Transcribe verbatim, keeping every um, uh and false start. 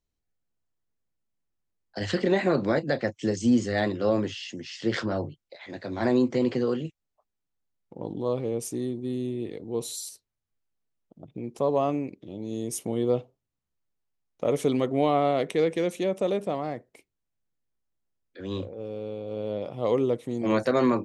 انا فاكر ان احنا مجموعتنا كانت لذيذه، يعني اللي هو مش مش رخمه قوي. احنا كان معانا مين تاني كده؟ قول لي. والله يا سيدي بص، احنا طبعا يعني اسمه ايه ده، تعرف المجموعة كده كده فيها ثلاثة معاك. مين؟ أه هقول لك مين هما مثلا. تمن